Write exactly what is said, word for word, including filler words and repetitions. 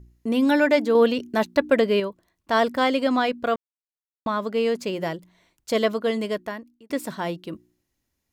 നിങ്ങളുടെ ജോലി നഷ്ടപ്പെടുകയോ താൽക്കാലികമായി പ്രവർത്തനരഹിതമാവുകയോ ചെയ്താൽ ചെലവുകൾ നികത്താൻ ഇത് സഹായിക്കും.